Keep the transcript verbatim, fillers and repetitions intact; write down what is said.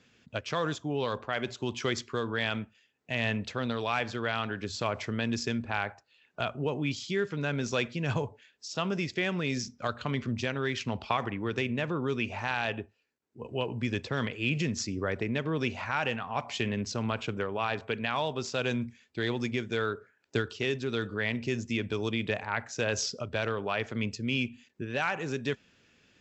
a charter school or a private school choice program and turned their lives around or just saw a tremendous impact. Uh, what we hear from them is like, you know, some of these families are coming from generational poverty where they never really had what, what would be the term agency, right? They never really had an option in so much of their lives, but now all of a sudden they're able to give their their kids or their grandkids the ability to access a better life. I mean, to me, that is a different